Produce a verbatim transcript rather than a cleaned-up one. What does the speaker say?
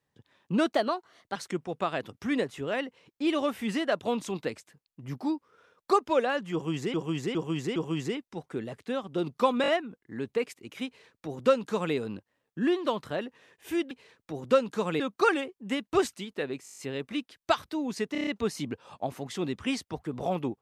Notamment parce que pour paraître plus naturel, il refusait d'apprendre son texte. Du coup, Coppola a dû ruser, ruser, ruser, ruser pour que l'acteur donne quand même le texte écrit pour Don Corleone. L'une d'entre elles fut pour Don Corleone de coller des post-it avec ses répliques partout où c'était possible, en fonction des prises pour que Brando